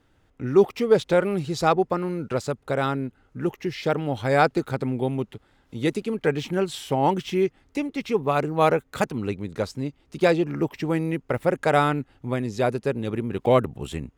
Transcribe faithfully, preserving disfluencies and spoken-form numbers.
لُکھ چھِ وٮ۪سٹٔرٕن حِسابہٕ پَنُن ڈرٛس اَپ کَران لُکھ چھُ شرمو حیا تہِ ختم گوٚمُت ییٚتِکۍ یِم ٹرٛٮ۪ڈِشنَل سانٛگ چھِ تِم تہِ چھِ وارٕ وارٕ ختم لٔگۍ مٕتۍ گژھنہِ تِکیٛازِ لُکھ چھِ وۄنۍ پرٛٮ۪فَر کَران وۄنۍ زیادٕ تر نیٚبرِم رِکاڈ بوزٕنۍ۔